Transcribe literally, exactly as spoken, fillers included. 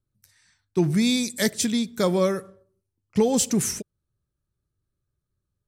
So we actually cover close to